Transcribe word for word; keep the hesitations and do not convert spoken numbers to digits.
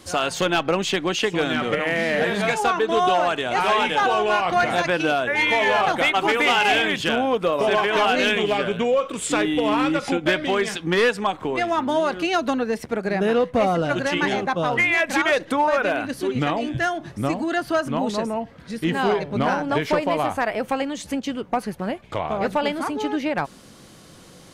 A Sônia Abrão chegou chegando. Abrão. É. A gente quer saber do Dória. Dória. Coloca. É verdade. Coloca. Vem com laranja. Tudo, você vê laranja. Um do lado do outro, sai Isso. porrada com depois, minha. Mesma coisa. Meu amor, quem é o dono desse programa? Esse programa é da Paulinha. Quem é a diretora? Não. Então, não. segura suas buchas. Não, não, não. Não, não foi necessário. Eu falei no sentido... Posso responder? Claro. Eu falei no sentido geral.